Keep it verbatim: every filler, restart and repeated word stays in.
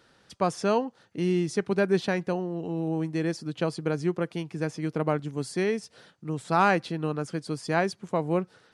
participação. E se puder deixar então o endereço do Chelsea Brasil para quem quiser seguir o trabalho de vocês no site, no, nas redes sociais, por favor,